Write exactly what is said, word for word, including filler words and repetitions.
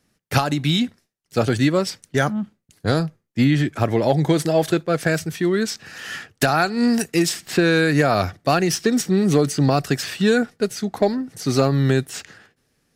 Cardi B, sagt euch die was? Ja. Ja, die hat wohl auch einen kurzen Auftritt bei Fast and Furious. Dann ist, äh, ja, Barney Stinson soll zu Matrix vier dazukommen, zusammen mit